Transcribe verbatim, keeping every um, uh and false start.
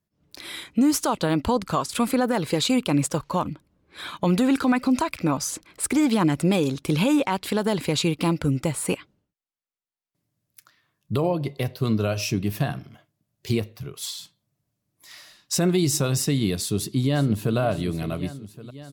Nu startar en podcast från Philadelphia kyrkan i Stockholm. Om du vill komma i kontakt med oss, skriv gärna ett mejl till hej at philadelphiakyrkan punkt se. Dag etthundratjugofem. Petrus. Sen visade sig Jesus igen för lärjungarna vid